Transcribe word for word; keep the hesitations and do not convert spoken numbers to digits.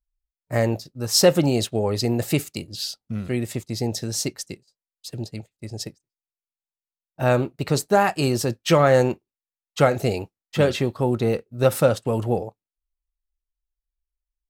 And the Seven Years' War is in the fifties, mm. through the fifties into the sixties, seventeen fifties and sixties. Um, because that is a giant, giant thing. Churchill mm. called it the First World War.